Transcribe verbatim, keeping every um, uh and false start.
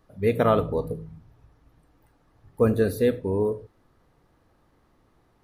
బీకరాలు పోతూ కొంచెంసేపు